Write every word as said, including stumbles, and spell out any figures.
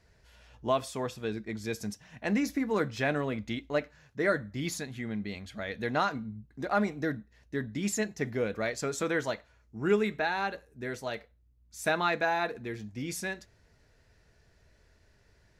Love, source of existence. And these people are generally de like they are decent human beings, right? They're not. I mean, they're they're decent to good, right? So so there's like really bad. There's like semi bad. There's decent.